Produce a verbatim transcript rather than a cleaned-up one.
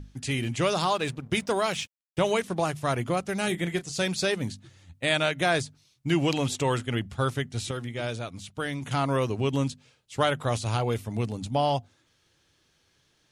Guaranteed. Enjoy the holidays, but beat the rush. Don't wait for Black Friday. Go out there now. You're going to get the same savings. And, uh, guys, new Woodlands store is going to be perfect to serve you guys out in Spring, Conroe, the Woodlands. It's right across the highway from Woodlands Mall.